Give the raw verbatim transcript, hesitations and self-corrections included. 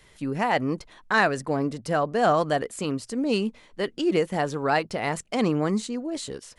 If you hadn't, I was going to tell Bill that it seems to me that Edith has a right to ask anyone she wishes.